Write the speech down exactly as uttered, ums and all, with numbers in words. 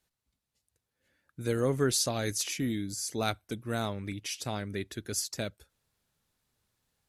Their oversized shoes slapped the ground each time they took a step.